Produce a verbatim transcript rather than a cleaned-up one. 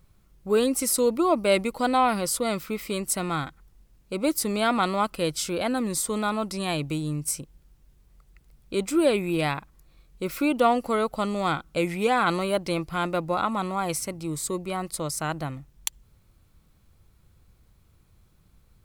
Wei nti sɛ obi wɔ baabi kɔ na ɔhwɛso amfirifie ntɛm a, ebetumi ama no aka akyiri ɛnam nsuo n'ano den a ebeyi nti. Eduru awie a, efiri dɔn kore kɔ no a awie a ano yɛ den paa bɛbɔ ama no ayɛ sɛ de osuo bi antɔ saa da no.